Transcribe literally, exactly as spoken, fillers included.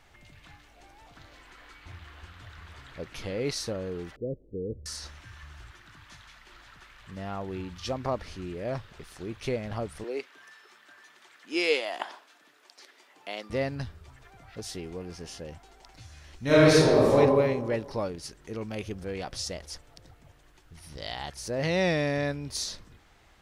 Okay, so we've got this. Now we jump up here, if we can, hopefully. Yeah! And then, let's see, what does this say? Notice or avoid wearing red clothes. It'll make him very upset. That's a hint.